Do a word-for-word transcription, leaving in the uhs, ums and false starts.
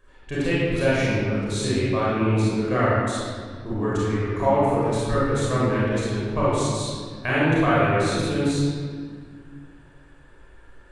to take possession of the city by means of the guards, who were to be recalled for this purpose from their distant posts, and by their assistance